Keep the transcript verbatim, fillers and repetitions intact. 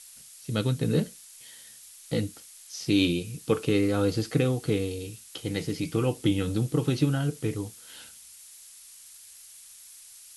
¿Sí me hago entender? En- sí, porque a veces creo que, que necesito la opinión de un profesional, pero